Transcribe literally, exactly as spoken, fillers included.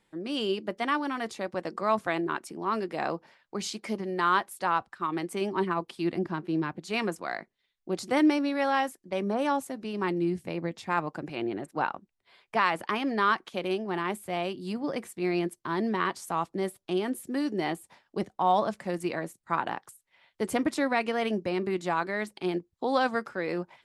for me. But then I went on a trip with a girlfriend not too long ago where she could not stop commenting on how cute and comfy my pajamas were, which then made me realize they may also be my new favorite travel companion as well. Guys, I am not kidding when I say you will experience unmatched softness and smoothness with all of Cozy Earth's products. The temperature-regulating bamboo joggers and pullover crew